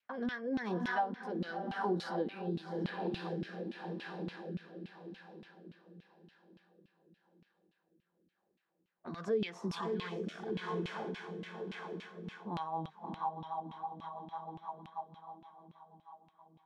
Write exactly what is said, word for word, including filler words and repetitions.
那那你知道这个故事的寓意是什么？哦，这也是其中一个。哦。